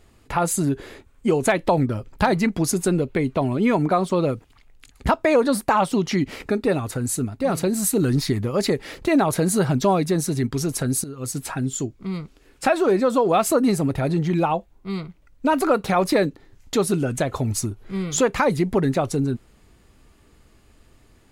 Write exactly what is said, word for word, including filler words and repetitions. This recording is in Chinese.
它是有在动的，它已经不是真的被动了。因为我们刚刚说的，它背后就是大数据跟电脑程式嘛，电脑程式是人写的，而且电脑程式很重要一件事情不是程式，而是参数。嗯，参数也就是说我要设定什么条件去捞，嗯，那这个条件就是人在控制，嗯，所以它已经不能叫真正。